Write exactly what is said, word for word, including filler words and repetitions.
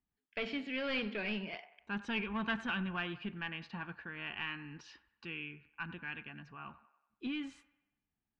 But she's really enjoying it. That's so good. Well, that's the only way you could manage to have a career and do undergrad again as well. Is